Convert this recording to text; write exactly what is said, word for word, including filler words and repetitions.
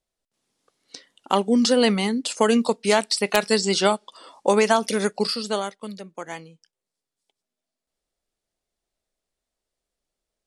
Alguns elements foren copiats de cartes de joc o bé d'altres recursos de l'art contemporani.